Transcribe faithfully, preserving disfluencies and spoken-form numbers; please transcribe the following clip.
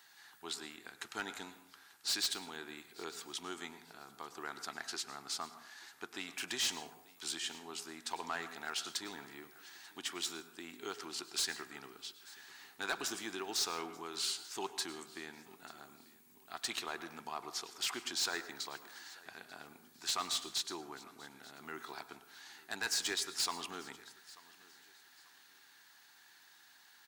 was the uh, Copernican system, where the Earth was moving uh, both around its own axis and around the Sun. But the traditional position was the Ptolemaic and Aristotelian view, which was that the Earth was at the centre of the universe. Now that was the view that also was thought to have been um, articulated in the Bible itself. The scriptures say things like uh, um, the sun stood still when, when a miracle happened, and that suggests that the sun was moving.